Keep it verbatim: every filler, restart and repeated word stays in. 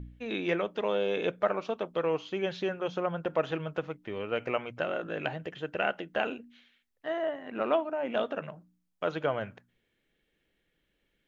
y el otro es, es para los otros, pero siguen siendo solamente parcialmente efectivos. O sea, que la mitad de la gente que se trata y tal, eh, lo logra y la otra no, básicamente.